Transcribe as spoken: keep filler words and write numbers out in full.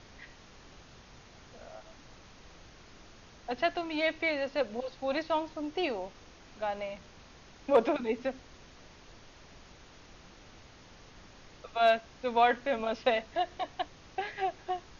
अच्छा तुम ये फिर जैसे भोजपुरी सॉन्ग सुनती हो, गाने? वो तो नहीं सुन। बस जो वर्ड फेमस है।